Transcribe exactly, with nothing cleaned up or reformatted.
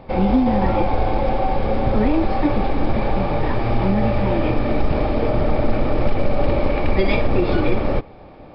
右側です。都営地下鉄のバスはお乗り換えです。The next station is